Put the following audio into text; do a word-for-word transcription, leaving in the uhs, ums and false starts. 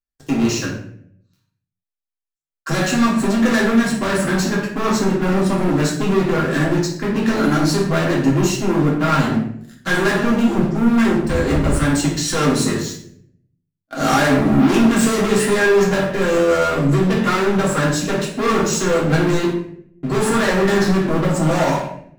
investigation. Correction of physical evidence by forensic experts in the presence of an investigator and its critical analysis by the judiciary over time has led to the improvement in the forensic services. Uh, I mean to say this here is that uh, with the time the forensic experts, uh, when they go for evidence in the court of law,